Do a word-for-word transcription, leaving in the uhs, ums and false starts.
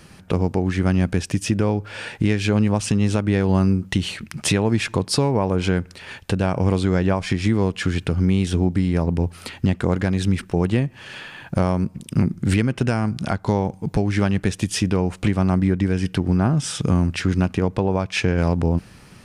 toho používania pesticídov, je, že oni vlastne nezabíjajú len tých cieľových škodcov, ale že teda ohrozujú aj ďalší život, či už je to hmyz, huby alebo nejaké organizmy v pôde. Um, vieme teda, ako používanie pesticídov vplýva na biodiverzitu u nás, um, či už na tie opeľovače alebo